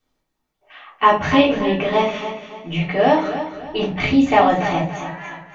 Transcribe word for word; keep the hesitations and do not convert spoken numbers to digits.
Après une greffe du cœur, il prit sa retraite.